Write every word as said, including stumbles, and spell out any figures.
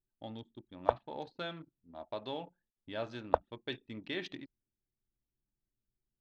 On ustúpil na ef osem, napadol, jazdec na ef päť, tým keď ešte